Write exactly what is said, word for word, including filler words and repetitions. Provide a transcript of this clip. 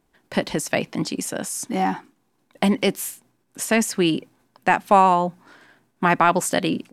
put his faith in Jesus. Yeah. And it's so sweet. That fall, my Bible study